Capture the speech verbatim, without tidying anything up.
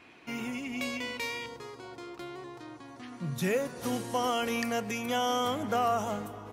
जे तू पानी नदियां दा